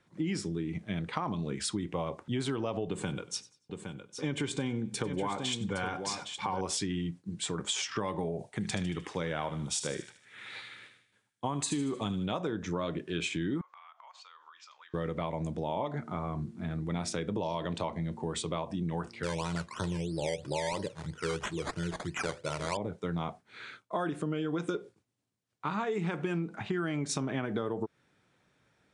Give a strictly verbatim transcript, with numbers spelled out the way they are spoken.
easily and commonly sweep up user-level defendants. Defendants. Interesting to Interesting watch to that watch policy that. sort of struggle continue to play out in the state. On to another drug issue I also recently wrote about on the blog. Um, and when I say the blog, I'm talking, of course, about the North Carolina Criminal Law blog. I encourage listeners to check that out if they're not already familiar with it. I have been hearing some anecdotal